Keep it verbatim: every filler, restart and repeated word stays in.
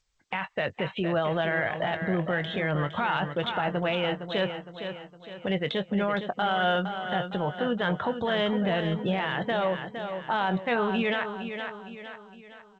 assets, if you will, that are at Bluebird here in La Crosse, which, by the way, is just, just what is it, just north of Festival Foods on Copeland, and yeah, so, um, so you're not, you're not, you're not, you're not.